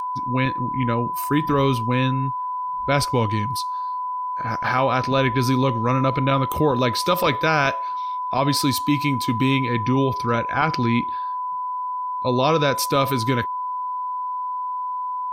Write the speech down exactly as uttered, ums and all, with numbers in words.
win, you know, free throws win basketball games. How athletic does he look running up and down the court? Like stuff like that, obviously speaking to being a dual threat athlete, a lot of that stuff is going to